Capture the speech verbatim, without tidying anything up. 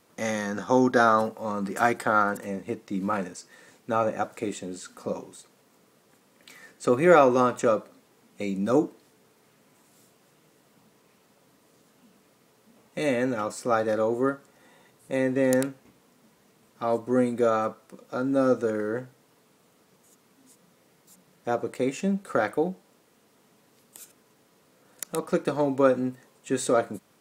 and hold down on the icon and hit the minus. Now the application is closed. So here I'll launch up a note, and I'll slide that over, and then I'll bring up another application, Crackle. I'll click the home button just so I can